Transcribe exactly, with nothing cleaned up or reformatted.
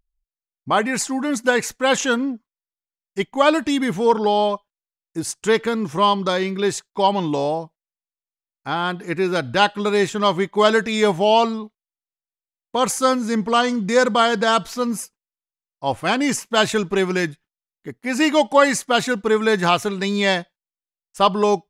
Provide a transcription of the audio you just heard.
My dear students, the expression equality before law is taken from the English common law, and it is a declaration of equality of all persons, implying thereby the absence of any special privilege, कि किसी को कोई special privilege हासिल नहीं है, सब लोग